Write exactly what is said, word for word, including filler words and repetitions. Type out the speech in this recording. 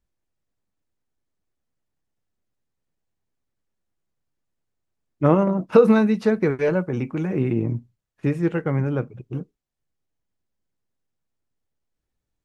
No, todos me han dicho que vea la película y sí, sí recomiendo la película.